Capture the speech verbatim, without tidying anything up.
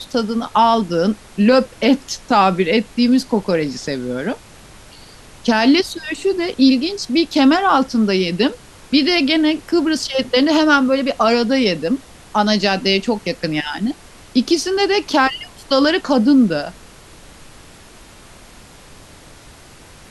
tadını aldığın löp et tabir ettiğimiz kokoreci seviyorum. Kelle söğüşü de ilginç, bir kemer altında yedim. Bir de gene Kıbrıs şehitlerini hemen böyle bir arada yedim. Ana caddeye çok yakın yani. İkisinde de kelle ustaları kadındı.